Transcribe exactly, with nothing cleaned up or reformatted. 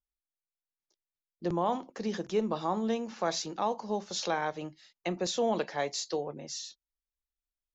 De man kriget gjin behanneling foar syn alkoholferslaving en persoanlikheidsstoarnis.